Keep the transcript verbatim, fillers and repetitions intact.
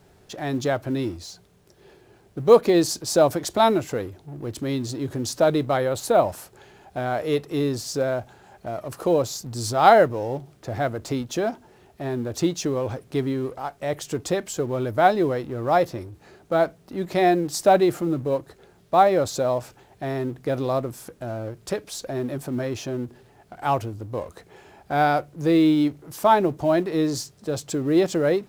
and Japanese. The book is self-explanatory, which means that you can study by yourself. Uh, it is, uh, uh, of course, desirable to have a teacher, and the teacher will give you extra tips or will evaluate your writing. But you can study from the book by yourself and get a lot of uh, tips and information out of the book. Uh, the final point is just to reiterate